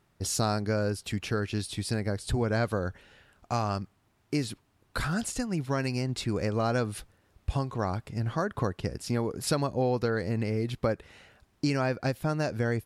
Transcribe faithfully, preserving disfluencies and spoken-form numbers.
sanghas, to churches, to synagogues, to whatever, um, is constantly running into a lot of punk rock and hardcore kids, you know, somewhat older in age, but, you know, I've, I've found that very